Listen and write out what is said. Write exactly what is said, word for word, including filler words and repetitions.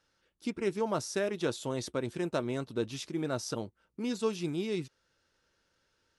que prevê uma série de ações para enfrentamento da discriminação, misoginia e